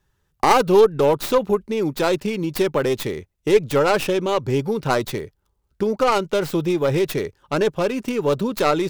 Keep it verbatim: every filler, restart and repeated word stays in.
આ ધોધ દોઢસો ફૂટની ઊંચાઈથી નીચે પડે છે, એક જળાશયમાં ભેગું થાય છે, ટૂંકા અંતર સુધી વહે છે અને ફરીથી વધુ ચાલીસ